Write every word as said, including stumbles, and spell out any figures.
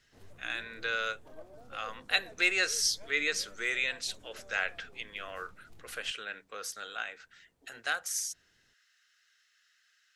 and uh, um, and various various variants of that in your professional and personal life. And that's